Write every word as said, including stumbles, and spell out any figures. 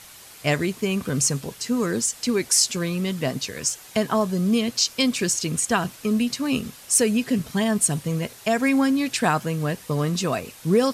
Everything from simple tours to extreme adventures and all the niche, interesting stuff in between. So you can plan something that everyone you're traveling with will enjoy. Real